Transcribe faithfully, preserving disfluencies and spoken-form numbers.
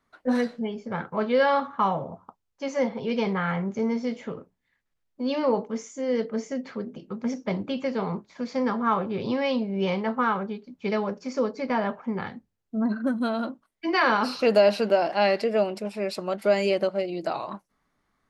都还可以是吧？我觉得好，就是有点难，真的是处，因为我不是不是土地，不是本地这种出身的话，我就因为语言的话，我就觉得我这是我最大的困难，真的。是的，是的，哎，这种就是什么专业都会遇到。